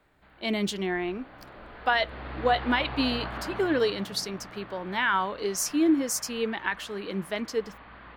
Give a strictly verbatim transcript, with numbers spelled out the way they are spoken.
in engineering. But what might be particularly interesting to people now is he and his team actually invented